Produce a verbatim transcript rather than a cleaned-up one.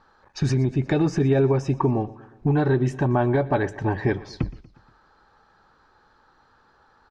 Su significado sería algo así como una revista manga para extranjeros.